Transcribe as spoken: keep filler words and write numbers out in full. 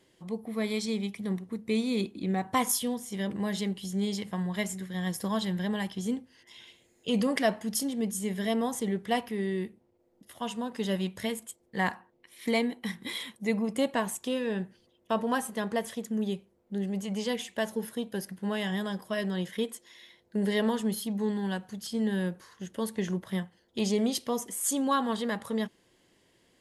Beaucoup voyagé et vécu dans beaucoup de pays et et ma passion, c'est vraim moi j'aime cuisiner, j'ai enfin mon rêve c'est d'ouvrir un restaurant, j'aime vraiment la cuisine et donc la poutine, je me disais vraiment c'est le plat que franchement que j'avais presque la flemme de goûter parce que, heu, enfin pour moi c'était un plat de frites mouillé. Donc je me disais déjà que je suis pas trop frites parce que pour moi il y a rien d'incroyable dans les frites. Donc vraiment je me suis dit: «Bon non la poutine, heu, je pense que je loupe rien» et j'ai mis je pense six mois à manger ma première